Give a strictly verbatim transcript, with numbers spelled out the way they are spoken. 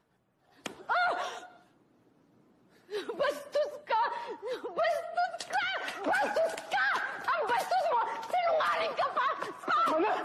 Bastos ka! Bastos ka! Bastos ka! Ang bastos mo! Sinungaling ka pa! Mama!